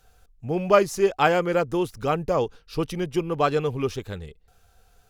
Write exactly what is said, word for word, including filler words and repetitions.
মুম্বই সে আয়া মেরা দোস্ত গানটাও সচিনের জন্য বাজানো হল সেখানে